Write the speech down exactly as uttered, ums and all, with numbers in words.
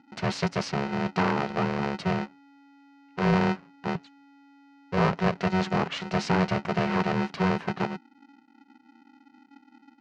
Tested to see who died by hunting. Uh, but Ward looked at his watch and decided that he had enough time for them.